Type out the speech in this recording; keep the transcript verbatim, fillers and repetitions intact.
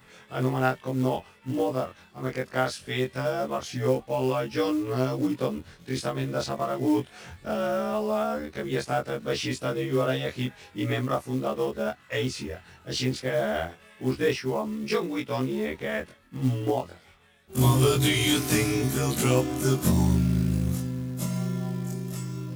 anomenat com no Mother, en aquest cas fet a versió Paul John Wheaton, tristament desaparegut, que havia estat baixista de Uriah Heep i membre fundador d'Asia. Així que us deixo amb John Wheaton i aquest Mother. Mother, do you think they'll drop the bomb?